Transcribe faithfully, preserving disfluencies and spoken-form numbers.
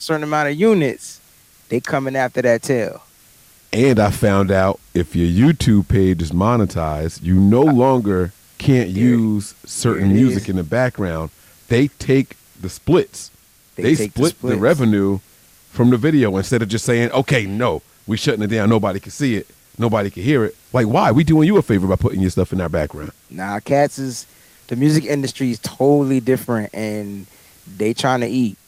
certain amount of units, they coming after that tail. And I found out if your YouTube page is monetized, you no longer can't use certain music in the background. They take the splits. They, they split the, splits. the revenue from the video instead of just saying, okay, no, we shutting it down. Nobody can see it. Nobody can hear it. Like, why? We doing you a favor by putting your stuff in our background. Nah, cats is, the music industry is totally different, and they trying to eat.